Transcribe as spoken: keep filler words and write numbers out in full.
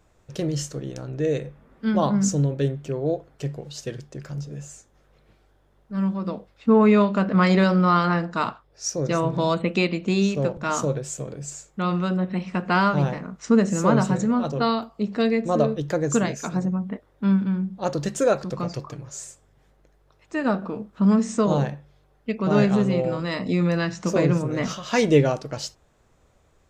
ケミストリーなんで、うんまあその勉強を結構してるっていう感じです。なるほど。教養科って、まあ、いろんななんか、そうです情ね。報セキュリティとそう、そうか、です、そうです。論文の書き方みはい。たいな。そうですね。まだ始そうですね。まあと、った1ヶまだ月1ヶく月らいか、ですね。始まって。うんうん。あと哲学とか取ってそっかそっか。ます。哲学、楽しそう。はい。結構ドはい、イツ人のあの、ね、有名な人がそうですね。いるもんね。ハハイデガーとか知